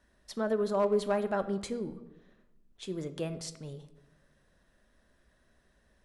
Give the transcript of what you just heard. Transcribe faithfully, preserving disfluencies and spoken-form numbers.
His mother was always right about me too. She was against me.